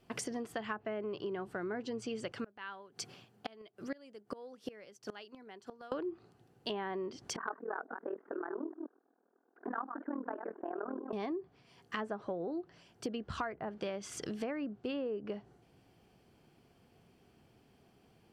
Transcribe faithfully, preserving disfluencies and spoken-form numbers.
accidents that happen, you know, for emergencies that come about. And really the goal here is to lighten your mental load and to help you out to save some money. And also to invite your family in as a whole to be part of this very big